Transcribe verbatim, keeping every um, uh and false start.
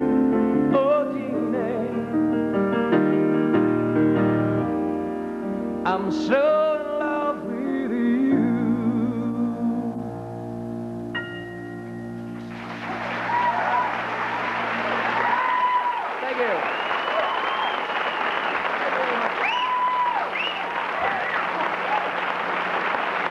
ordine. I'm so in love with you. Thank you.